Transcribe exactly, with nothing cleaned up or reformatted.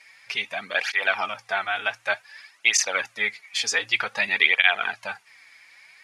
Két emberféle haladt áll mellette, észrevették, és az egyik a tenyerére emelte.